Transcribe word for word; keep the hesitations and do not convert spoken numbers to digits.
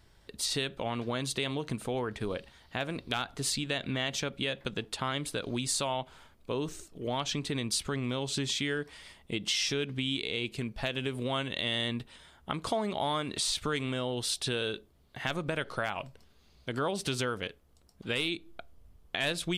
tip on Wednesday. I'm looking forward to it. Haven't got to see that matchup yet, but the times that we saw both Washington and Spring Mills this year, it should be a competitive one, and I'm calling on Spring Mills to have a better crowd. The girls deserve it. They, as we